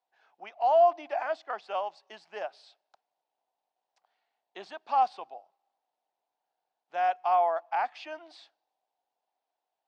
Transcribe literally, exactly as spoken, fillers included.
we all need to ask ourselves is this: is it possible that our actions